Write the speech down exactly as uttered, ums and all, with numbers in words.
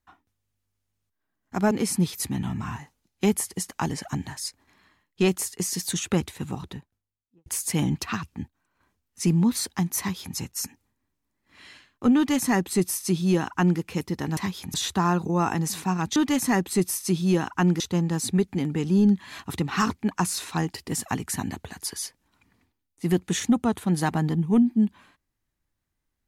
Aber dann ist nichts mehr normal. Jetzt ist alles anders. Jetzt ist es zu spät für Worte. Jetzt zählen Taten. Sie muss ein Zeichen setzen. Und nur deshalb sitzt sie hier angekettet an das Stahlrohr eines Fahrrads. Nur deshalb sitzt sie hier angeständers mitten in Berlin auf dem harten Asphalt des Alexanderplatzes. Sie wird beschnuppert von sabbernden Hunden.